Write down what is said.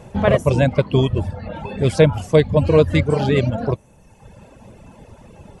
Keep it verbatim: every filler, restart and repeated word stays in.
Para representa si. Tudo. Eu sempre fui contra o antigo regime.